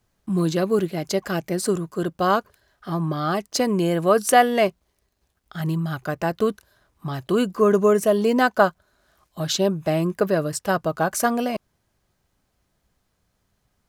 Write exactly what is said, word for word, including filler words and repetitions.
म्हज्या भुरग्याचें खातें सुरू करपाक हांव मातशें नेर्वोझ जाल्लें आनी म्हाका तातूंत मातूय गडबड जाल्ली नाका अशें बँक वेवस्थापकाक सांगलें.